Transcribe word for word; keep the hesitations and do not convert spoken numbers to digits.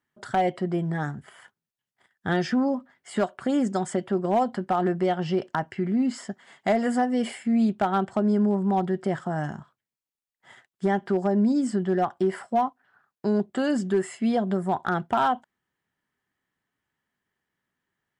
traite des nymphes. Un jour, surprises dans cette grotte par le berger Apulus, elles avaient fui par un premier mouvement de terreur. Bientôt remises de leur effroi, honteuses de fuir devant un pape,